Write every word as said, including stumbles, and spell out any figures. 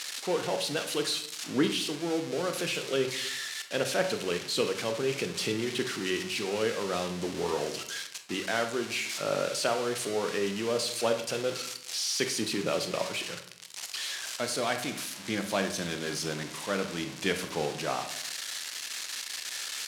Quote, helps Netflix reach the world more efficiently and effectively so the company continue to create joy around the world. The average uh, salary for a U S flight attendant, sixty-two thousand dollars a year. Uh, so I think being a flight attendant is an incredibly difficult job.